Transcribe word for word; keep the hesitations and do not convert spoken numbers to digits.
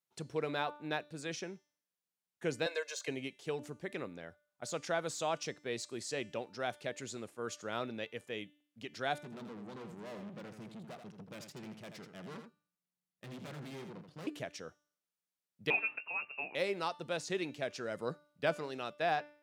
to put him out in that position, because then they're just going to get killed for picking him there. I saw Travis Sawchik basically say, don't draft catchers in the first round, and they, if they get drafted number one overall, you better think you've got like the best hitting catcher ever, and you better be able to play catcher. A, not the best hitting catcher ever. Definitely not that.